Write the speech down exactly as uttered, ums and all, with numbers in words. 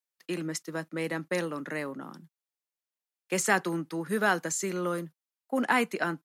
ilmestyvät meidän pellon reunaan. Kesä tuntuu hyvältä silloin, kun äiti Antti